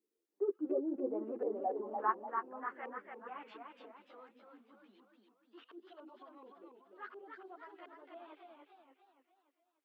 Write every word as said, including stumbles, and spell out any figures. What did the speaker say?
Tutti gli amici del libro della giungla l'hanno una fermata dieci episodi di il che sono la conoscono